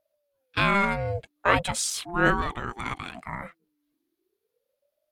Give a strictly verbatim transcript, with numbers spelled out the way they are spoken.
and I just swallowed all that anger.